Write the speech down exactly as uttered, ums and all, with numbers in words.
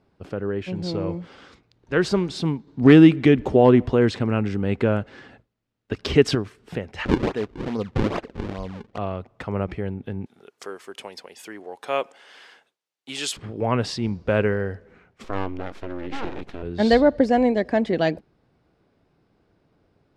the Federation. Mm-hmm. So there's some some really good quality players coming out of Jamaica. The kits are fantastic. They're some of the best um, uh, coming up here in, in for, for twenty twenty-three World Cup. You just want to see better from that federation because... And they're representing their country. Like,